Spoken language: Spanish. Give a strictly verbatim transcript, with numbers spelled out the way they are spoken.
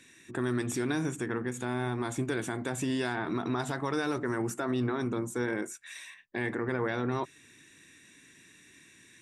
Lo que me mencionas, este, creo que está más interesante, así, a- ma- más acorde a lo que me gusta a mí, ¿no? Entonces, eh, creo que le voy a dar una